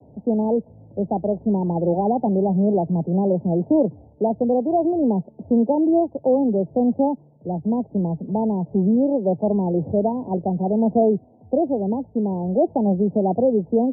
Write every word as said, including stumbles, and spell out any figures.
nacional esta próxima madrugada, también las nieblas matinales en el sur. Las temperaturas mínimas sin cambios o en descenso, las máximas van a subir de forma ligera. Alcanzaremos hoy trece de máxima en Huesca, nos dice la predicción.